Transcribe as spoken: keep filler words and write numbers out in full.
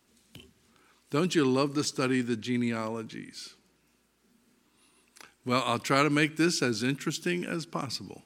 Don't you love to study the genealogies? Well, I'll try to make this as interesting as possible.